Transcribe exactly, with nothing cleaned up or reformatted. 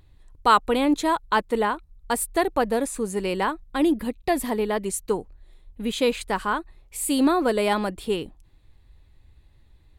पापण्यांच्या आतला अस्तरपदर सुजलेला आणि घट्ट झालेला दिसतो, विशेषतहा सीमावलयामध्ये.